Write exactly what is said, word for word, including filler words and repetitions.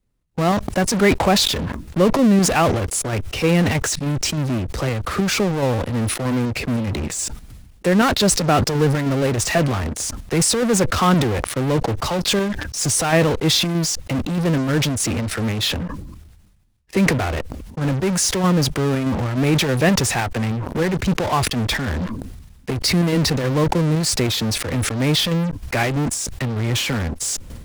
Well, that's a great question. Local news outlets like K N X V T V play a crucial role in informing communities. They're not just about delivering the latest headlines. They serve as a conduit for local culture, societal issues, and even emergency information. Think about it. When a big storm is brewing or a major event is happening, where do people often turn? They tune in to their local news stations for information, guidance, and reassurance.